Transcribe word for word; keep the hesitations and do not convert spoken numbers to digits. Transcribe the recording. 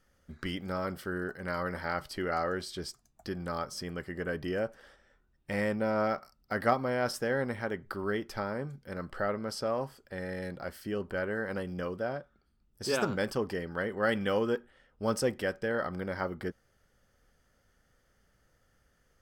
beaten on for an hour and a half, two hours just did not seem like a good idea. And uh, I got my ass there and I had a great time and I'm proud of myself and I feel better and I know that. It's yeah. just a mental game, right? Where I know that once I get there, I'm going to have a good